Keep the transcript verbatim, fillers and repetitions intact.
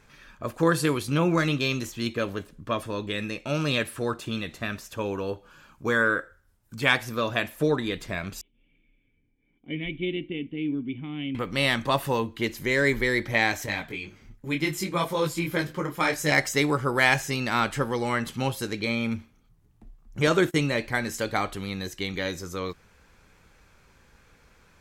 Of course, there was no running game to speak of with Buffalo again. They only had fourteen attempts total, where Jacksonville had forty attempts. I mean, I get it that they were behind. But man, Buffalo gets very, very pass happy. We did see Buffalo's defense put up five sacks. They were harassing uh, Trevor Lawrence most of the game. The other thing that kind of stuck out to me in this game, guys, is those